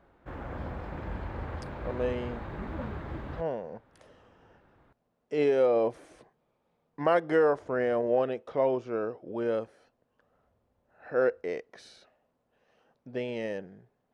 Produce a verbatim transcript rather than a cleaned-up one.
I mean, hmm. If my girlfriend wanted closure with her ex, then